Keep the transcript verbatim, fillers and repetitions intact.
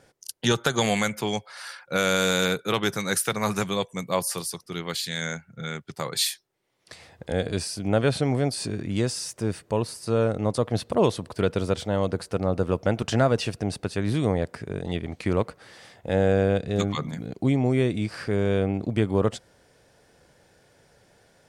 I od tego momentu e, robię ten external development outsource, o który właśnie e, pytałeś. Nawiasem mówiąc, jest w Polsce no całkiem sporo osób, które też zaczynają od external developmentu, czy nawet się w tym specjalizują, jak nie wiem, Qlog. Dokładnie. Ujmuje ich ubiegłoroczny